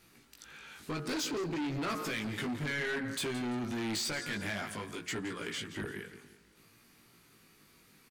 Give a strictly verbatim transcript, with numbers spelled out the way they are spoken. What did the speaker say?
But this will be nothing compared to the second half of the tribulation period.